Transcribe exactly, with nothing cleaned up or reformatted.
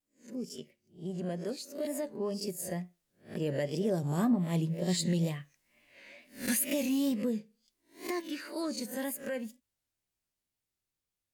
«Фрутик, видимо, дождь скоро закончится», — приободрила мама маленького шмеля. «Поскорей бы! Так и хочется расправить